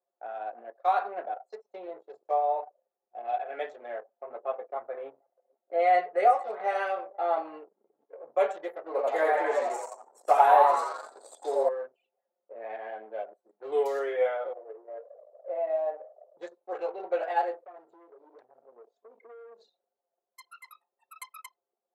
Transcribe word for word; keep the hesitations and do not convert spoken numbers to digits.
Uh, and they're cotton, about sixteen inches tall. Uh, and I mentioned they're from the Puppet Company. And they also have um, a bunch of different little characters and styles. Scourge and uh, Gloria over here. And just for a little bit of added fun too, we even have little speakers.